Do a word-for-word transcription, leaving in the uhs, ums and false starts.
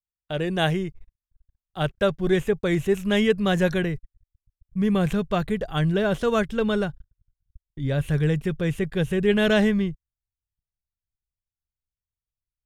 अरे नाही, आत्ता पुरेसे पैसेच नाहीयेत माझ्याकडे. मी माझं पाकीट आणलंय असं वाटलं मला. या सगळ्याचे पैसे कसे देणार आहे मी?